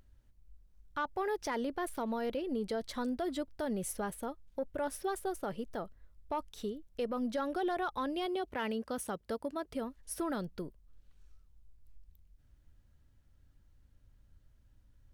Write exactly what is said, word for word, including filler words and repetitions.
ଆପଣ ଚାଲିବା ସମୟରେ ନିଜ ଛନ୍ଦଯୁକ୍ତ ନିଃଶ୍ୱାସ ଓ ପ୍ରଶ୍ୱାସ ସହିତ ପକ୍ଷୀ ଏବଂ ଜଙ୍ଗଲର ଅନ୍ୟାନ୍ୟ ପ୍ରାଣୀଙ୍କ ଶବ୍ଦକୁ ମଧ୍ୟ ଶୁଣନ୍ତୁ ।